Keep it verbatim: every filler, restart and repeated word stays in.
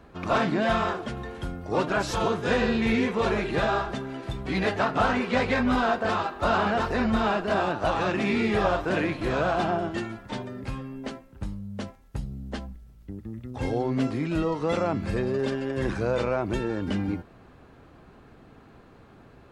Πανιά, κόντρα στο δέλη βορειά, είναι τα μπάρια γεμάτα, παναθεμάτα, αγρία ταιριά. Κοντιλογραμμέ, γραμμένη